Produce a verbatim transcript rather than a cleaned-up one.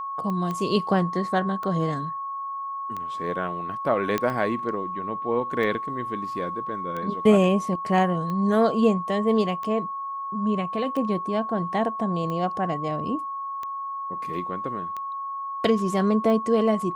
¿Cómo así? ¿Y cuántos fármacos eran? No sé, eran unas tabletas ahí, pero yo no puedo creer que mi felicidad dependa de eso, Karen. De eso, claro. No, y entonces mira que, mira que lo que yo te iba a contar también iba para allá, ¿oí? Ok, cuéntame. Precisamente ahí tuve la cita